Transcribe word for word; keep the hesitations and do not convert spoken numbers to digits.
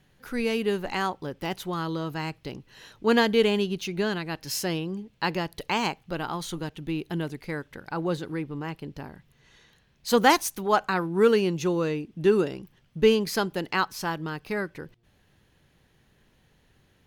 creative outlet. That's why I love acting. When I did Annie Get Your Gun, I got to sing, I got to act, but I also got to be another character. I wasn't Reba McEntire. So that's what I really enjoy doing, being something outside my character.